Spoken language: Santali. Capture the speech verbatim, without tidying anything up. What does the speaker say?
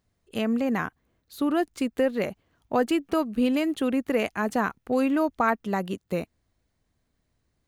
ᱮᱢ ᱞᱮᱱᱟ ᱥᱩᱨᱚᱡᱽ ᱪᱤᱛᱟᱹᱨ ᱨᱮ ᱚᱡᱤᱛ ᱫᱚ ᱵᱷᱤᱞᱮᱱ ᱪᱩᱨᱤᱛ ᱨᱮ ᱟᱡᱟᱜ ᱯᱳᱭᱞᱳ ᱯᱟᱴᱷ ᱞᱟᱹᱜᱤᱫ ᱛᱮ ᱾